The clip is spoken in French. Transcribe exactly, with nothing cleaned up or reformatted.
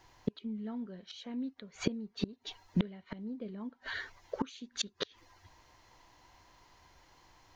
est une langue chamito-sémitique de la famille des langues couchitiques.